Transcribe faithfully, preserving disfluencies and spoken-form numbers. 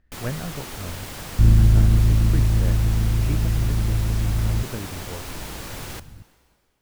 When I got home, I found Mrs Briggs there. She hadn't been yet to see how the baby was.